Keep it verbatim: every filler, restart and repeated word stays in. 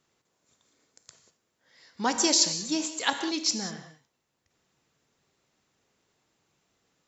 матеша есть отлично